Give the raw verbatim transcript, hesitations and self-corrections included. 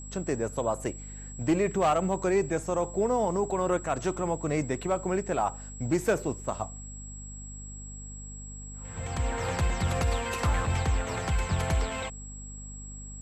देशवासी दिल्ली ठू आरंभ कर देशर कोण अनुकोणर कार्यक्रम को नहीं देखा मिलता विशेष उत्साह।